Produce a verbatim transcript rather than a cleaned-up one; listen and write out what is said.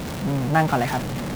นั่งก่อนเลยครับ